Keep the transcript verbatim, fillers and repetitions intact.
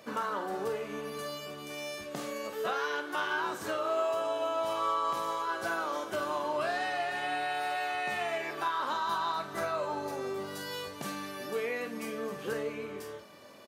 my way, find my soul. I love the way my heart grows when you play.